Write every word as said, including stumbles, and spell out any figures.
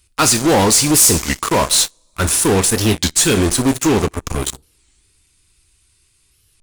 As it was, he was simply cross, and thought that he had determined to withdraw the proposal.